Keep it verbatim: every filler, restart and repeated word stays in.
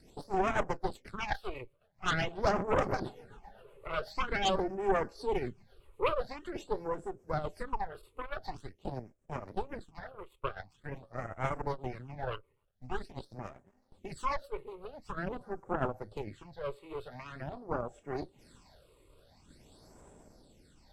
surrounded with this castle uh, uh, set out in New York City. What was interesting was that uh, some of the responses that came from him, he was one response from uh, Albany and New York businessman. He says that he meets all of her qualifications as he is a man on Wall Street.